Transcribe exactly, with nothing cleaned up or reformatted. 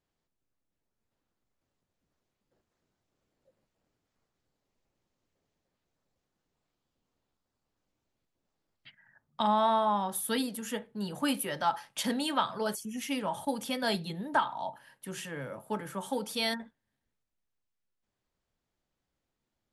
哦，所以就是你会觉得沉迷网络其实是一种后天的引导，就是或者说后天。